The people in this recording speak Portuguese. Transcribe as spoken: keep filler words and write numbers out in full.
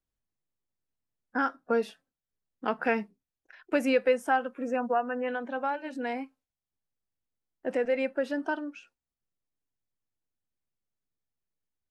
Ah, pois, ok. Pois ia pensar, por exemplo, amanhã não trabalhas, né? Até daria para jantarmos.